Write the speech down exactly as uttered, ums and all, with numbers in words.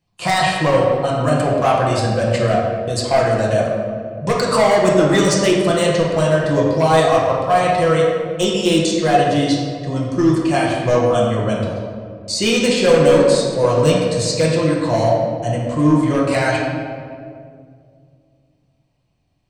Cash flow on rental properties in Ventura is harder than ever. Book a call with the Real Estate Financial Planner to apply our proprietary eighty-eight strategies to improve cash flow on your rental. See the show notes for a link to schedule your call and improve your cash